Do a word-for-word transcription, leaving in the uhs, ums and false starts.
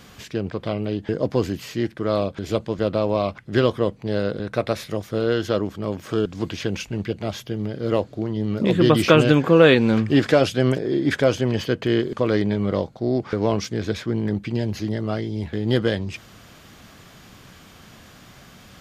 totalnej opozycji, która zapowiadała wielokrotnie katastrofę, zarówno w dwa tysiące piętnastym roku, nim I objęliśmy, chyba w każdym kolejnym. I w każdym, i w każdym niestety kolejnym roku, łącznie ze słynnym pieniędzy nie ma i nie będzie.